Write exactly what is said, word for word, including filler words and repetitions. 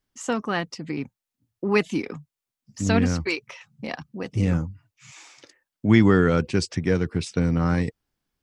So glad to be with you, so to Yeah. speak. Yeah, with you. Yeah. We were uh, just together, Krista and I,